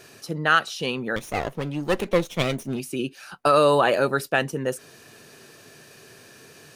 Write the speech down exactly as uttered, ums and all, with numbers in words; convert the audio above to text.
to not shame yourself. When you look at those trends and you see, oh, I overspent in this